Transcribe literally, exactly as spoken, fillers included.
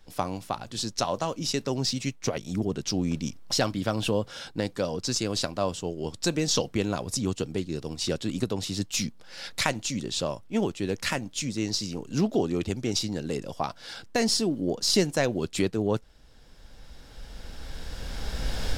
方法，就是找到一些东西去转移我的注意力。像比方说那个我之前有想到说，我这边手边啦，我自己有准备一个东西啊，就是一个东西是剧。看剧的时候，因为我觉得看剧这件事情，如果有一天变新人类的话，但是我现在我觉得我